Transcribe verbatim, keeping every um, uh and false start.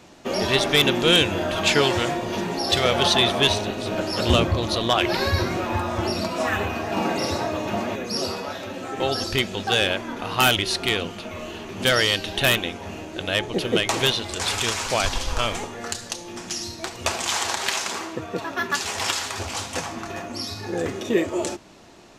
It has been a boon to children, to overseas visitors and locals alike. All the people there are highly skilled, very entertaining, and able to make visitors feel quite at home. Very cute.